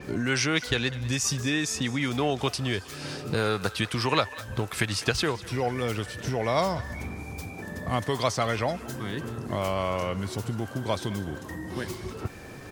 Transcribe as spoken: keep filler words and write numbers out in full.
le jeu qui allait décider si oui ou non on continuait. Euh, bah, tu es toujours là, donc félicitations. Je suis toujours là, je suis toujours là. Un peu grâce à Régent, oui. euh, mais surtout beaucoup grâce au nouveau. Oui.